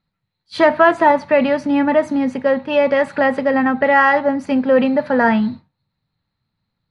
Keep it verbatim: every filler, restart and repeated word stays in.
Shepard has produced numerous musical theatre, classical and opera albums, including the following.